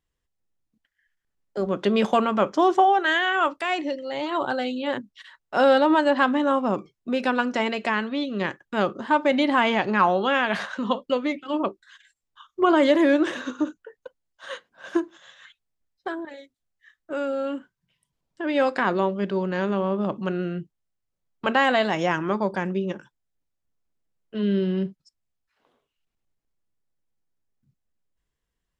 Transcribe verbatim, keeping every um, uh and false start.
เออแบบจะมีคนมาแบบสู้ๆนะแบบใกล้ถึงแล้วอะไรเงี้ยเออแล้วมันจะทำให้เราแบบมีกำลังใจในการวิ่งอ่ะแบบถ้าเป็นที่ไทยอ่ะเหงามากอะเราเราวิ่งแล้วก็แบบเมื่อไหร่จะถึงใช่เออถ้ามีโอกาสลองไปดูนะเราว่าแบบมันมันได้อะไรหลายอย่างมากกว่าการวิ่งอ่ะอืม